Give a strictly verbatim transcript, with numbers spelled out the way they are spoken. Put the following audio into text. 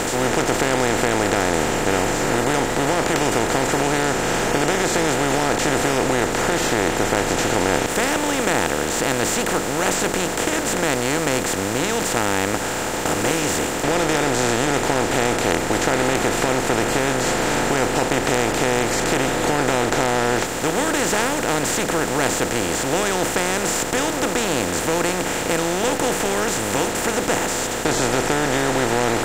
When we put the family and family dining, you know, we, we, we want people to feel comfortable here. And the biggest thing is we want you to feel that we appreciate the fact that you come in. Family Matters and the Secret Recipe Kids menu makes mealtime amazing. One of the items is a unicorn pancake. We try to make it fun for the kids. We have puppy pancakes, kitty corn dog cars. The word is out on Secret Recipes. Loyal fans spilled the beans voting in Local four's Vote for the Best. This is the third year we've run